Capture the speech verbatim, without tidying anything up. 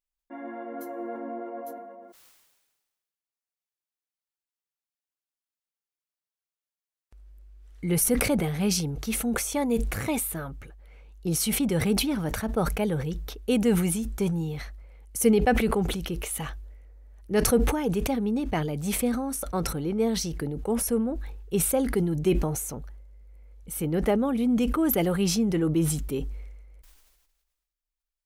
Le secret d'un régime qui fonctionne est très simple. Il suffit de réduire votre apport calorique et de vous y tenir. Ce n'est pas plus compliqué que ça. Notre poids est déterminé par la différence entre l'énergie que nous consommons et celle que nous dépensons. C'est notamment l'une des causes à l'origine de l'obésité.